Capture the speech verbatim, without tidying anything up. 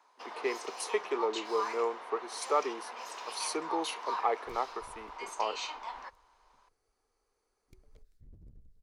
He became particularly well known for his studies of symbols and iconography in art.